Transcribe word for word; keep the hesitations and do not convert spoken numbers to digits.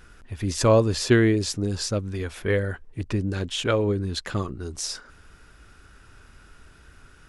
If he saw the seriousness of the affair, it did not show in his countenance.